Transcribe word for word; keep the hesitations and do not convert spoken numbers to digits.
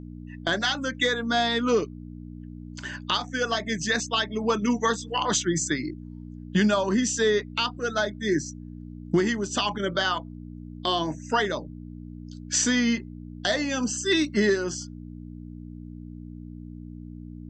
And I look at it, man, look, I feel like it's just like what Lou versus Wall Street said. You know, he said, I feel like this when he was talking about um, Fredo. See, A M C is